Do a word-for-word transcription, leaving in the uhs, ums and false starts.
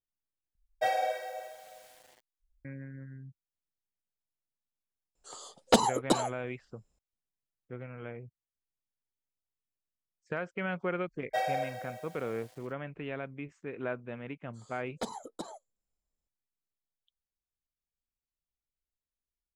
Mm, creo que no la he visto. Creo que no la he visto. ¿Sabes qué me acuerdo que, que me encantó? Pero eh, seguramente ya las viste, las de American Pie.